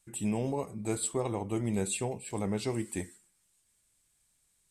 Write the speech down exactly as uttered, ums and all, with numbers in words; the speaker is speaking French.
petit nombre d'asseoir leur domination sur la majorité.